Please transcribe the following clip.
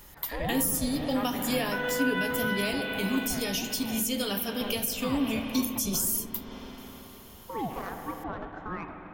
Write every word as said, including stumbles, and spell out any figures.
Ainsi, Bombardier a acquis le matériel et l'outillage utilisés dans la fabrication du Iltis.